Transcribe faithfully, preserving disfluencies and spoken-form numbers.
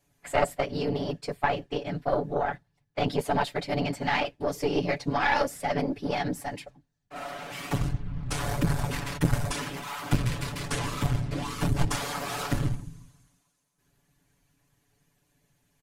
access that you need to fight the info war. Thank you so much for tuning in tonight. We'll see you here tomorrow, seven p m Central.